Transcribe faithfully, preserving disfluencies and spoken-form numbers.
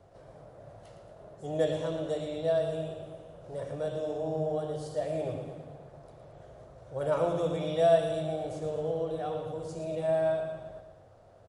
إن الحمد لله نحمده ونستعينه ونعوذ بالله من شرور أنفسنا